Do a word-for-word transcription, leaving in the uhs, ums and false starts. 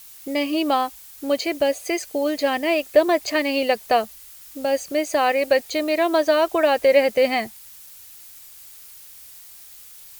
नहीं माँ, मुझे बस से स्कूल जाना एकदम अच्छा नहीं लगता। बस में सारे बच्चे मेरा मजाक उड़ाते रहते हैं।